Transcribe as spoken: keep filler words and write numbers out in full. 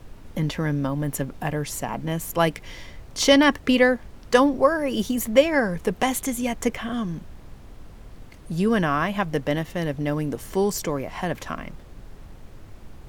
interim moments of utter sadness, like, chin up, Peter. Don't worry. He's there. The best is yet to come. You and I have the benefit of knowing the full story ahead of time.